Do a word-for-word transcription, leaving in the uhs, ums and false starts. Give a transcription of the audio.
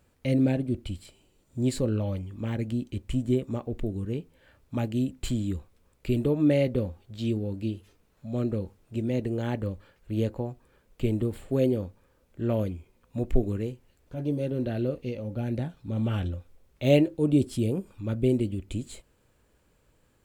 en mar jotich nyiso lony margi e tije ma opogore magi tiyo, kendo medo jiwo gi mondo gimed ng'ado rieko kendo fwenyo lony mopogore ka gimedo ndalo e oganda mamalo. En odiochieng' ma bende jotich